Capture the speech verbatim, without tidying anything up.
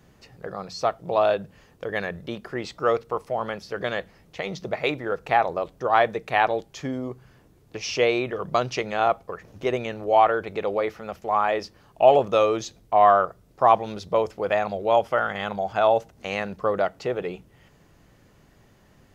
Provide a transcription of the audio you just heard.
They're going to suck blood. They're going to decrease growth performance. They're going to change the behavior of cattle. They'll drive the cattle to the shade or bunching up or getting in water to get away from the flies. All of those are problems both with animal welfare, animal health, and productivity.